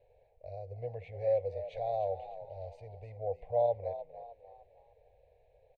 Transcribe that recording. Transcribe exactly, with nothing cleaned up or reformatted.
Uh, the memories you have as a child uh, seem to be more prominent.